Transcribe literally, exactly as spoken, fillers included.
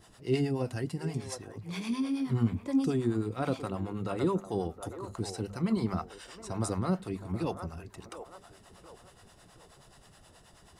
栄養が足りてないんですよ。ねえ、うん、本当にという新たな問題をこう克服するために今さまざまな取り組みが行われていると。